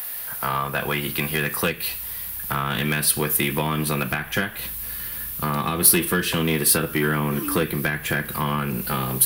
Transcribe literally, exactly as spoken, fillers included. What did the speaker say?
Uh, that way he can hear the click uh, and mess with the volumes on the backtrack. Uh, obviously, first you'll need to set up your own click and backtrack on um,